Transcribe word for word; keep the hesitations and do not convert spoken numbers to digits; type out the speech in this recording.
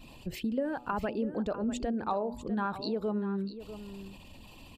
Für viele, aber eben unter Umständen auch nach ihrem